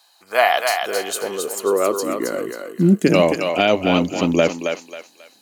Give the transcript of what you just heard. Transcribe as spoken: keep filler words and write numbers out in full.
that that, that I just wanted to throw out to you guys. Okay. Oh, I have one from left, left, left, left.